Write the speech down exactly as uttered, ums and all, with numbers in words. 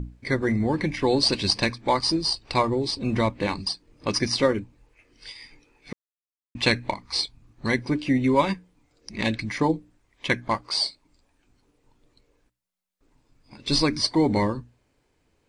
covering more controls such as text boxes, toggles, and drop-downs. Let's get started. First, checkbox. Right-click your U I, add control, checkbox. Just like the scroll bar,